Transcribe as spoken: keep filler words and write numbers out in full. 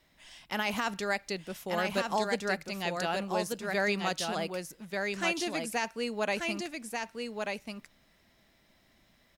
And I have directed before, but all the directing before, I've done was very much like was very kind much of like, exactly what I kind think, of exactly what I think